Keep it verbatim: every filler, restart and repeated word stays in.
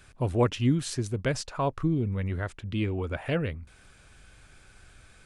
Of what use is the best harpoon when you have to deal with a herring?